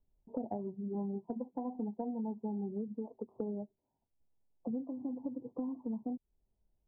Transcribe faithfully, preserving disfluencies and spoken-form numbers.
شاطر أوي، يعني باحب أشتغل في مكان منظم وبيدّي وقت كفاية. طب أنت مثلًا بتحب تشتغل في مكان